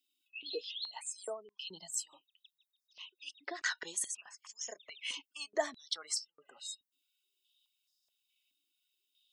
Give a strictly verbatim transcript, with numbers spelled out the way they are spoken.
de generación en generación, y cada vez es más fuerte y da mayores frutos.